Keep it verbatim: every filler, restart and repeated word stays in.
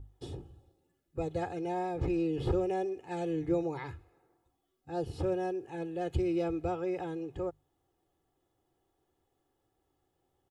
بدأنا في سنن الجمعة، السنن التي ينبغي أن